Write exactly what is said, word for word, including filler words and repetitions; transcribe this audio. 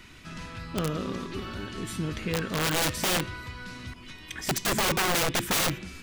uh, it's not here, or let's say sixty-four point nine five